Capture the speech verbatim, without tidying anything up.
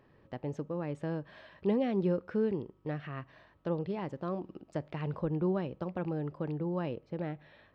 แต่เป็นซูเปอร์ไวเซอร์เนื้องานเยอะขึ้นนะคะตรงที่อาจจะต้องจัดการคนด้วยต้องประเมินคนด้วยใช่ไหม